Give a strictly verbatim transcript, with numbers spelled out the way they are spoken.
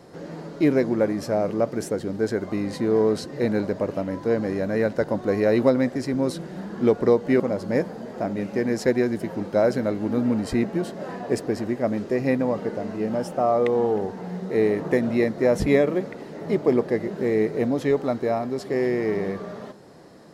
y regularizar la prestación de servicios en el departamento de mediana y alta complejidad. Igualmente hicimos lo propio con ASMED, también tiene serias dificultades en algunos municipios, específicamente Génova, que también ha estado eh, tendiente a cierre, y pues lo que eh, hemos ido planteando es que